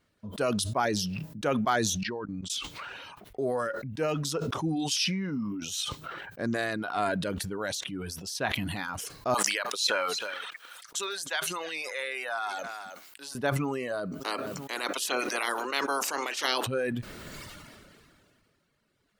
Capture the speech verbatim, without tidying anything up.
Doug's buys Doug buys Jordans, or Doug's cool shoes, and then uh, Doug to the rescue is the second half of the episode. So this is definitely a uh, this is definitely a, a an episode that I remember from my childhood.